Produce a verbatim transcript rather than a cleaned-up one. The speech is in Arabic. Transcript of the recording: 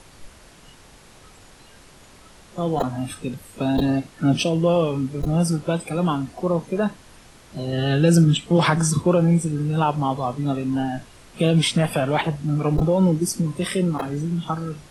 طبعا هيختلف. فاحنا ان شاء الله بمناسبة بقى الكلام عن الكورة وكده آه لازم نشوفوا حجز كورة ننزل نلعب مع بعضينا، لان كده مش نافع الواحد من رمضان والجسم منتخن، عايزين نحرر